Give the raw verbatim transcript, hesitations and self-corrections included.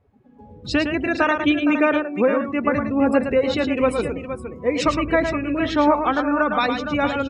সেক্ষেত্রে তারা king maker হয়ে উঠতে পারে দু হাজার তেইশের নির্বাচনে। এই সমীক্ষায় তৃণমূল সহ অন্যান্যরা বাইশটি আসন